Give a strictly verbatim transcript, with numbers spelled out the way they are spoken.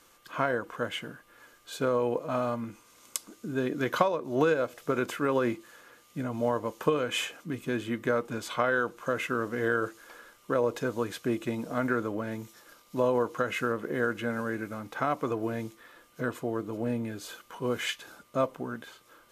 higher pressure. So um, they, they call it lift, but it's really, you know, more of a push, because you've got this higher pressure of air, relatively speaking, under the wing, lower pressure of air generated on top of the wing. Therefore, the wing is pushed upwards